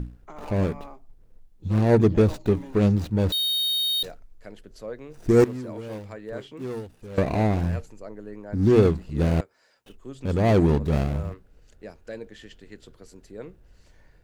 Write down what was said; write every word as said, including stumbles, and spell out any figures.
Heart. Now the best of friends must... Ja, kann ich bezeugen. Das ist ja auch schon ein paar Jährchen. Herzensangelegenheit, live hier begrüßen zu können und, äh, ja, deine Geschichte hier zu präsentieren.